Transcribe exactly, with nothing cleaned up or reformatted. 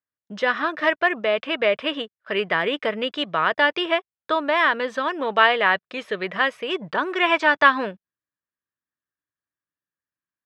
जहाँ घर पर बैठे बैठे ही खरीदारी करने की बात आती है तो मैं अमेज़न मोबाइल ऐप की सुविधा से दंग रह जाता हूँ।